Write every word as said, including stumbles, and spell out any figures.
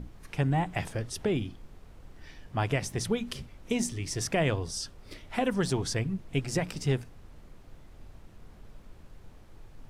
can their efforts be? My guest this week is Lisa Scales, Head of Resourcing, Executive